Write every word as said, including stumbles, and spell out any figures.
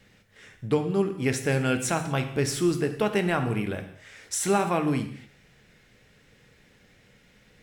Domnul este înălțat mai pe sus de toate neamurile. Slava Lui